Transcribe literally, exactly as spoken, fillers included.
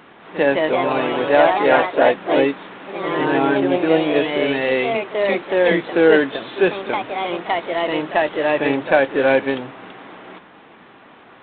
testimony without the outside plates, and I'm doing this in a two-thirds system. Same type that I've been